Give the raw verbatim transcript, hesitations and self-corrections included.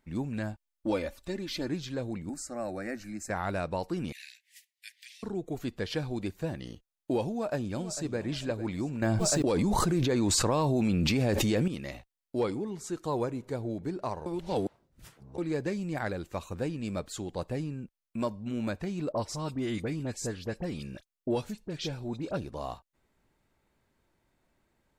اليمنى ويفترش رجله اليسرى ويجلس على باطنه. التحرك في التشهد الثاني وهو أن ينصب رجله اليمنى ويخرج يسراه من جهة يمينه ويلصق وركه بالأرض. اليدين على الفخذين مبسوطتين مضمومتي الأصابع بين السجدتين، وفي التشهد أيضا.